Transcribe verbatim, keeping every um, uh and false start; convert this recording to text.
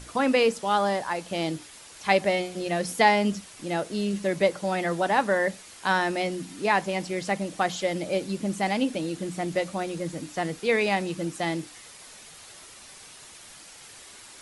Coinbase wallet. I can type in, you know, send, you know, E T H or Bitcoin or whatever. Um, and yeah, to answer your second question, it, you can send anything. You can send Bitcoin, you can send, send Ethereum, you can send